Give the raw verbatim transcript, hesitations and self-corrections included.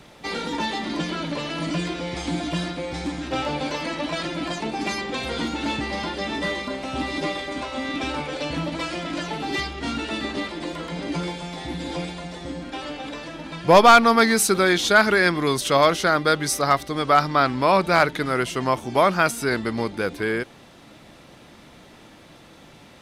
با برنامه صدای شهر امروز چهارشنبه بیست و هفتم بهمن ماه در کنار شما خوبان هستیم به مدت